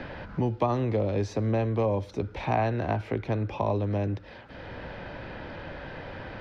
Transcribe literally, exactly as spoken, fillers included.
Mubanga is a member of the Pan-African Parliament.